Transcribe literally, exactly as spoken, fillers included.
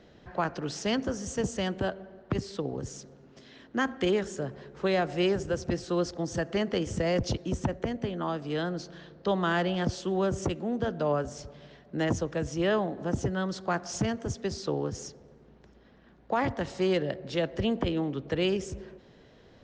quatrocentas e sessenta pessoas. Na terça, foi a vez das pessoas com setenta e sete e setenta e nove anos tomarem a sua segunda dose. Nessa ocasião, vacinamos quatrocentas pessoas. Quarta-feira, dia trinta e um do três,